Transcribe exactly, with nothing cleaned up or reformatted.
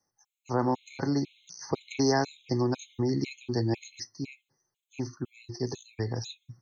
Ramón Carlín fue criado en una familia donde no existían influencias de navegación.